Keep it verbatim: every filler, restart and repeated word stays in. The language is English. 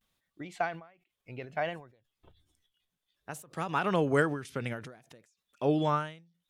re-sign Mike, and get a tight end, we're good. That's the problem. I don't know where we're spending our draft picks. O-line,